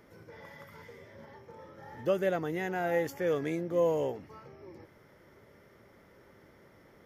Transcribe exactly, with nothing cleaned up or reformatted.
dos de la mañana de este domingo